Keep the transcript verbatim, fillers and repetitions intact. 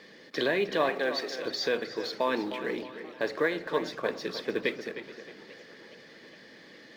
Delayed diagnosis of cervical spine injury has grave consequences for the victim.